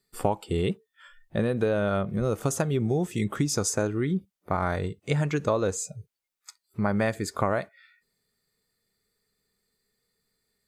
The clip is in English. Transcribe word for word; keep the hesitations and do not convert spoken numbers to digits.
four K. And then the you know the first time you move, you increase your salary by eight hundred dollars. My math is correct.